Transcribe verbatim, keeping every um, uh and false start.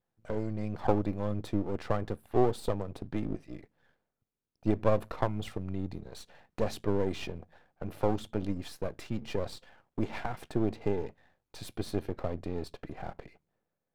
owning, holding on to, or trying to force someone to be with you. The above comes from neediness, desperation, and false beliefs that teach us we have to adhere to specific ideas to be happy.